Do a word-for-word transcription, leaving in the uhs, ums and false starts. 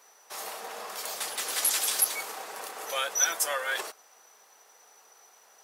But that's alright.